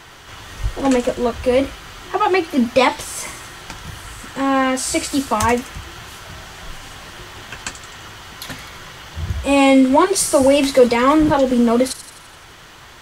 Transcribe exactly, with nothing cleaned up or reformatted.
That'll make it look good. How about make the depth uh, sixty-five? And once the waves go down, that'll be noticed.